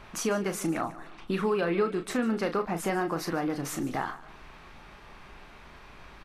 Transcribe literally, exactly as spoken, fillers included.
지연됐으며 이후 연료 누출 문제도 발생한 것으로 알려졌습니다.